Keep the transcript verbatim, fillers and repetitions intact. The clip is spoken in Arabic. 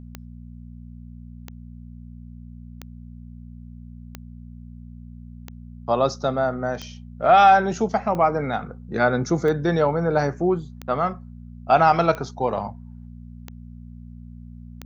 خلاص تمام ماشي. آه نشوف احنا وبعدين نعمل، يعني نشوف ايه الدنيا ومين اللي هيفوز. تمام، انا هعمل لك سكور اهو.